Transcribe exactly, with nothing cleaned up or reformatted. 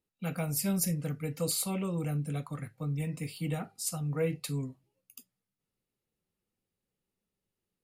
La canción se interpretó sólo durante la correspondiente gira "Some Great Tour".